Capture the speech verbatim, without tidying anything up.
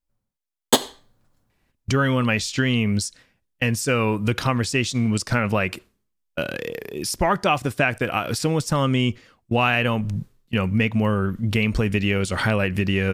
during one of my streams. And so the conversation was kind of like uh, sparked off the fact that I, someone was telling me why I don't, you know, make more gameplay videos or highlight videos.